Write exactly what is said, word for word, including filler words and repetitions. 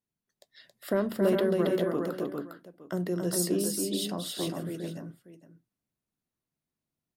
Frank later wrote the book, Until the Sea Shall Free Them.